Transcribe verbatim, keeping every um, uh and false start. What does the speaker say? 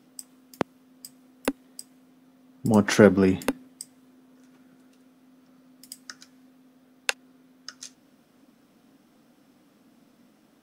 more trebly.